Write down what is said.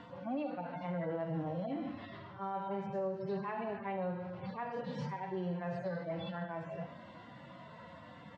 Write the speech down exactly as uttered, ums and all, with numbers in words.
hanging about ten or eleven million. Um, and so to having kind of have such a savvy investor benchmark us